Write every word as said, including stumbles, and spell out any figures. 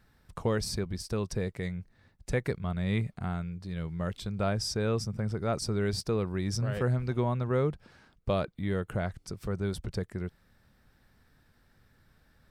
Of course, he'll be still taking ticket money and, you know, merchandise sales and things like that. So there is still a reason right. for him to go on the road. But you're correct for those particular